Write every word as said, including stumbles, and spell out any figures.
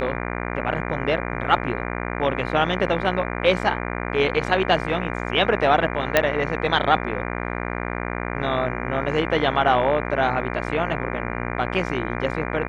esto te va a responder rápido, porque solamente está usando esa, eh, esa habitación y siempre te va a responder de ese tema rápido. No, no necesitas llamar a otras habitaciones, porque ¿para qué? Si ya soy experto